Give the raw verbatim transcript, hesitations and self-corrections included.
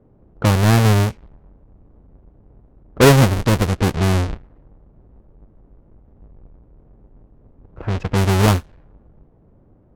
ก่อนหน้านี้ก็ยังเห็นเป็นตัวปกติดีใครจะไปรู้ล่ะ